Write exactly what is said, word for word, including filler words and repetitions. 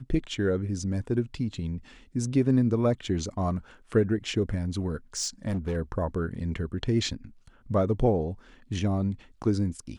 A picture of his method of teaching is given in the lectures on Frédéric Chopin's works and their proper interpretation by the Pole Jan Kleczynski.